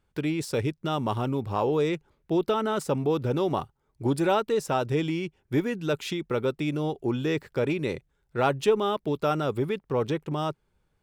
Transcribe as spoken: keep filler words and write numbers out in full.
ત્રી સહિતના મહાનુભાવોએ પોતાના સંબોધનોમાં ગુજરાતે સાધેલી વિવિધલક્ષી પ્રગતિનો ઉલ્લેખ કરીને રાજ્યમાં પોતાના વિવિધ પ્રોજેક્ટમાં